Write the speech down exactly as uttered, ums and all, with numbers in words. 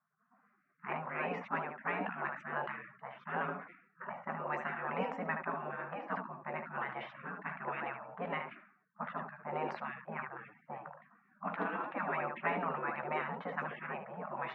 Hay un raíz Moyopre Alexander Teixeira, alisema wizara ya ulinzi imepewa maagizo kumpeleka wanajeshi mapya wale wengine kutoka peninsula ya Black Sea. Utawala mpya wa Ukraine unaoegemea nchi za magharibi